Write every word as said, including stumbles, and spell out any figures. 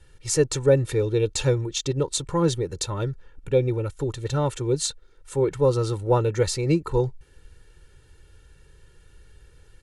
He said to Renfield in a tone which did not surprise me at the time, but only when I thought of it afterwards, for it was as of one addressing an equal,